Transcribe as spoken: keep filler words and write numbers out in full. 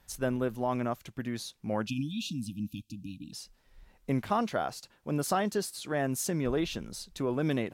to then live long enough to produce more generations of infected babies. In contrast, when the scientists ran simulations to eliminate